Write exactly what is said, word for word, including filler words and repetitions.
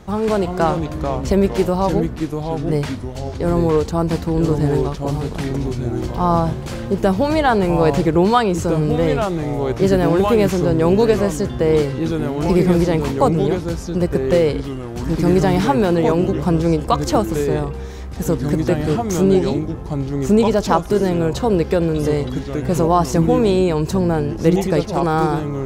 한 거니까, 한 거니까 재밌기도 하고, 재밌기도 하고, 네, 여러모로 저한테 도움도 되는 것 같고 한 거예요. 아, 일단 홈이라는 아, 거에 되게 로망이 있었는데 거에 되게 예전에 올림픽에서 전 영국에서 했을 때 되게 경기장이 컸거든요. 근데 그때 그 경기장의 한 면을 영국 관중이 꽉 채웠었어요. 그래서 그때 그 분위기, 분위기 자체 압도되는 걸 처음 느꼈는데 그래서 와, 진짜 홈이 엄청난 메리트가 있구나.